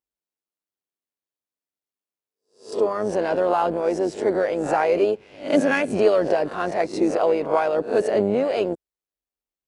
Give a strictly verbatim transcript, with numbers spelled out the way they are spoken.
Storms and other loud noises trigger anxiety. In tonight's Deal or Dud, Contact two's Elliot Weiler puts a new anxiety